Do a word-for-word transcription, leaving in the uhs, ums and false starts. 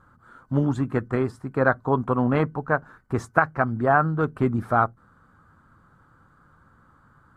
musiche e testi che raccontano un'epoca che sta cambiando e che di fatto